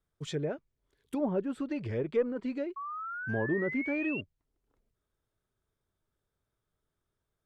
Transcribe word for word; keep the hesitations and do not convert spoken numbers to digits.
કૌશલ્યા, તું હજુ સુધી ઘેર કેમ નથી ગઈ? મોડું નથી થઈ રહ્યું?